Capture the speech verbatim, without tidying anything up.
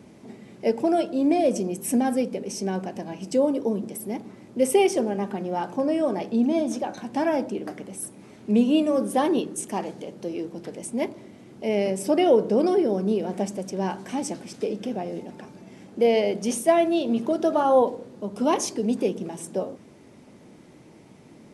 このイメージにつまずいてしまう方が非常に多いんですね。で、聖書の中にはこのようなイメージが語られているわけです。右の座に疲れてということですね。えー、それをどのように私たちは解釈していけばよいのか。で、実際に御言葉を詳しく見ていきますと、